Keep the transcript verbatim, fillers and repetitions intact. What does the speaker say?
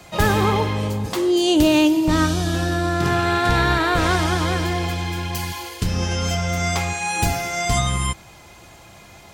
天涯。